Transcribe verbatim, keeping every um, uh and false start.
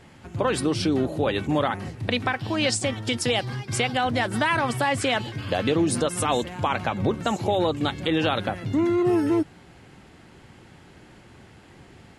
Прочь с души уходит мурак. Припаркуешься чуть свет. Все галдят. Здоров, сосед. Доберусь до Саут-парка. Будь там холодно или жарко.